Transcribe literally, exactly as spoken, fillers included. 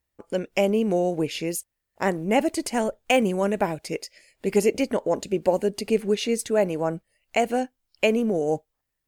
them any more wishes, and never to tell anyone about it, because it did not want to be bothered to give wishes to anyone, ever any more.